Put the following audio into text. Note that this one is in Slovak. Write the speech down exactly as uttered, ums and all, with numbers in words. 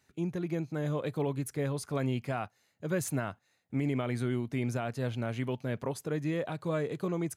inteligentného ekologického skleníka Vesna. Minimalizujú tým záťaž na životné prostredie, ako aj ekonomické